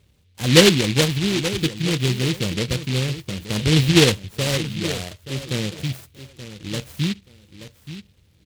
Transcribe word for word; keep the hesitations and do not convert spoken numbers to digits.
À l'œil, il y a le verdier, effectivement, Grégory, c'est un bon patineur, c'est un bon joueur. Ça, il n'y a aucun risque là-dessus.